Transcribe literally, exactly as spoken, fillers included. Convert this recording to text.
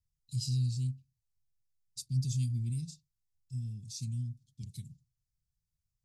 Y si es así, ¿cuántos años vivirías? O si no, ¿por qué no?